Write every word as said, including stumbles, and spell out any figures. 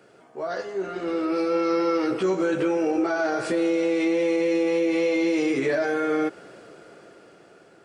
وإن تبدوا ما في